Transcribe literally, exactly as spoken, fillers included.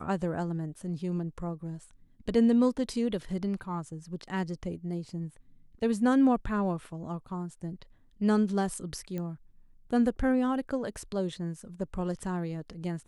other elements in human progress, but in the multitude of hidden causes which agitate nations, there is none more powerful or constant, none less obscure, than the periodical explosions of the proletariat against